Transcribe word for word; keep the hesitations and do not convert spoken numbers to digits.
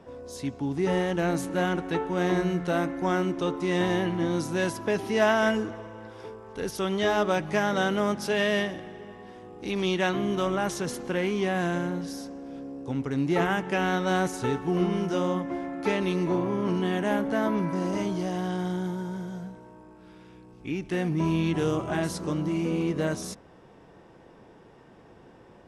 Si pudieras darte cuenta cuánto tienes de especial, te soñaba cada noche y mirando las estrellas comprendía cada segundo que ninguna era tan bella. Y te miro a escondidas